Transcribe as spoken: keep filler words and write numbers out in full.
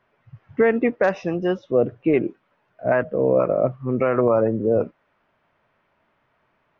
Twenty passengers were killed and over a hundred were injured.